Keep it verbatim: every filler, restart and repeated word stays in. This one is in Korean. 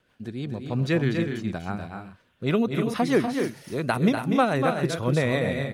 들이 뭐 범죄를 일으킨다. 뭐 이런 것도 사실, 사실 남미뿐만 아니라 그 전에